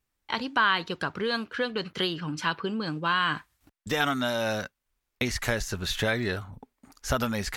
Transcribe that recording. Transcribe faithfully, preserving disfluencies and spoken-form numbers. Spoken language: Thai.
อธิบายเกี่ยวกับเรื่องเครื่องดนตรีของชาวพื้นเมืองว่า Down on the east coast of Australia, southern east